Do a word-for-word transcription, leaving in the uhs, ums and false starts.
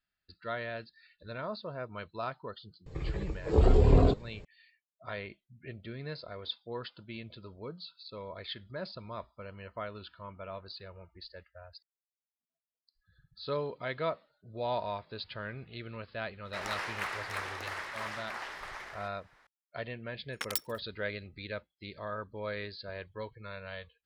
Dryads, and then I also have my Blackworks into the tree man. Unfortunately, I in doing this I was forced to be into the woods, so I should mess them up, but I mean if I lose combat obviously I won't be steadfast. So I got Wah off this turn. Even with that, you know, that last unit wasn't able to get into combat. Uh, I didn't mention it, but of course the dragon beat up the R boys. I had broken and I had